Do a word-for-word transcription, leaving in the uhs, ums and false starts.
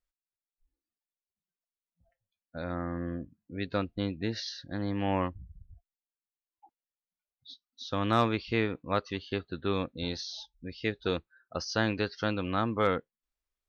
um, we don't need this anymore. So now we have what we have to do is we have to assign that random number